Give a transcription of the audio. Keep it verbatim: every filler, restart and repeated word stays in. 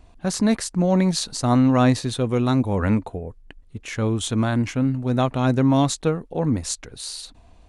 As next morning's sun rises over Llangorren Court, it shows a mansion without either master or mistress.